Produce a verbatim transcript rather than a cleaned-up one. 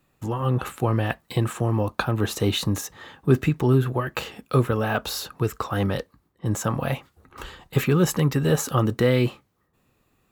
long format informal conversations with people whose work overlaps with climate in some way. If you're listening to this on the day